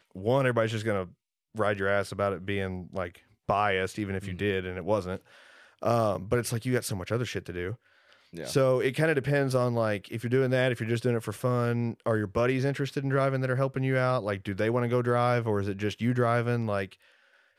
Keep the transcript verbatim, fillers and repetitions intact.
one, everybody's just going to ride your ass about it being like biased, even if you mm-hmm. did and it wasn't. Um, but it's like you got so much other shit to do. Yeah. So it kind of depends on like if you're doing that, if you're just doing it for fun, are your buddies interested in driving that are helping you out? Like, do they want to go drive, or is it just you driving? Like,